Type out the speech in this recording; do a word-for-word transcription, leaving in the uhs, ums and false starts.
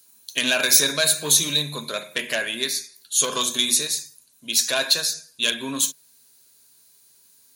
En la reserva es posible encontrar pecaríes, zorros grises, vizcachas y algunos